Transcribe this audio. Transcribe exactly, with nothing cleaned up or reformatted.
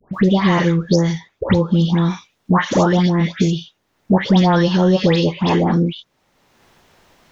روی هر روزه، توهین‌ها، افعال منفی و کنایه‌های غیر کلامی.